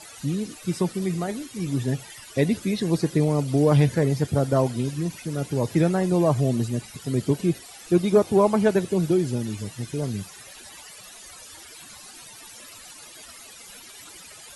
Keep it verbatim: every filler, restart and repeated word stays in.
que, que são filmes mais antigos, né? É difícil você ter uma boa referência para dar alguém de um filme atual. Tirando a Enola Holmes, né? Que tu comentou que, eu digo atual, mas já deve ter uns dois anos, já, tranquilamente.